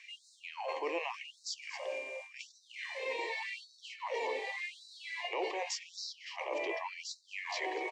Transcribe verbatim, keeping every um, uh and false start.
Put an ice cube. No pencils. Enough to draw as you can.